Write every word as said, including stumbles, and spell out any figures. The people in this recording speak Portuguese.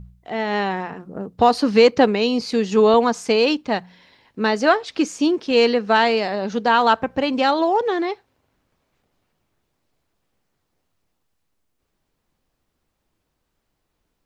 É, posso ver também se o João aceita, mas eu acho que sim, que ele vai ajudar lá para prender a lona, né?